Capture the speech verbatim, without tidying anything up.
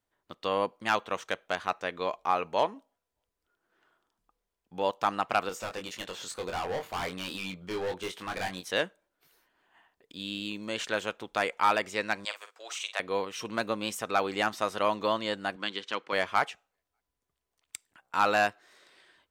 no to miał troszkę pecha tego Albon, bo tam naprawdę strategicznie to wszystko grało fajnie i było gdzieś tu na granicy. I myślę, że tutaj Alex jednak nie wypuści tego siódmego miejsca dla Williamsa z rąk, on jednak będzie chciał pojechać. Ale